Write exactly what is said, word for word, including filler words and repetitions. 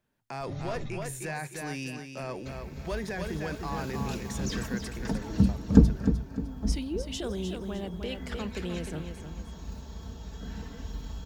Uh, what, uh, what exactly, exactly uh, uh, what exactly went on in the Accenture Hertz case that we're going to talk about today? So usually, so usually when a big company is a